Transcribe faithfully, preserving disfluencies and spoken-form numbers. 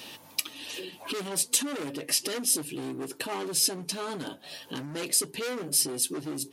He has toured extensively with Carlos Santana and makes appearances with his